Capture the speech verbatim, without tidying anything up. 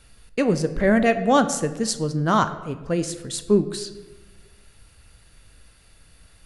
It was apparent at once that this was not a place for spooks.